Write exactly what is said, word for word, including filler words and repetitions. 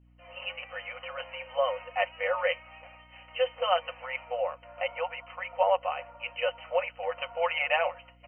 Easy for you to receive loans at fair rates. Just fill out the brief form, and you'll be pre-qualified in just twenty-four to forty-eight hours.